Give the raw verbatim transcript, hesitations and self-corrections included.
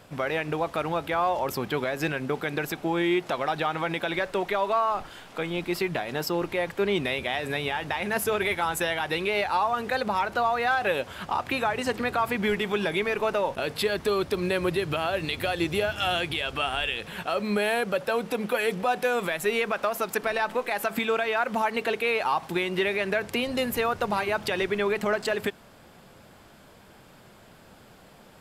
बड़े अंडों का करूँगा क्या। और सोचो गाइस इन अंडों के अंदर से कोई तगड़ा जानवर निकल गया तो क्या होगा, कहीं ये किसी डायनासोर के एक तो नहीं। नहीं गाइस नहीं यार, डायनासोर के कहाँ से आ जाएंगे। आओ अंकल बाहर तो आओ यार, आपकी गाड़ी सच में काफी ब्यूटीफुल लगी मेरे को तो। अच्छा तो तुमने मुझे बाहर निकाल ही दिया, आ गया बाहर। अब मैं बताऊँ तुमको एक बात। वैसे ये बताओ सबसे पहले आपको कैसा फील हो रहा है यार बाहर निकल के। आप पिंजरे के अंदर तीन दिन से हो तो भाई आप चले भी नहीं होगे, थोड़ा चल फिर